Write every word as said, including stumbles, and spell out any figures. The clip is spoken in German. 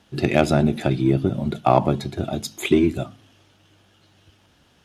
er seine Karriere und arbeitete als Pfleger.